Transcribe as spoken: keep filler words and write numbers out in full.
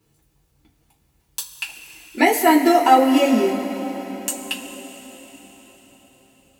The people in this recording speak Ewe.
Mesa do awu yeye.